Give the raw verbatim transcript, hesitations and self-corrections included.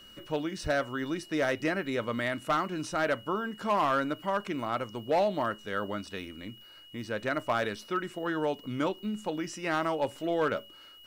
Police have released the identity of a man found inside a burned car in the parking lot of the Walmart there Wednesday evening. He's identified as thirty-four-year-old Milton Feliciano of Florida.